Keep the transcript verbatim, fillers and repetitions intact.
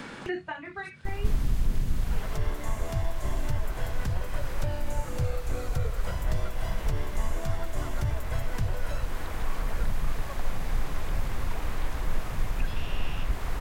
The Thunderbird crate?